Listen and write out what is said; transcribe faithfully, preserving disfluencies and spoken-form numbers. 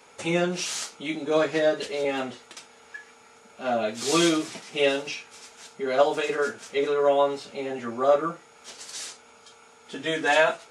hinge, you can go ahead and uh, glue hinge your elevator ailerons and your rudder. To do that,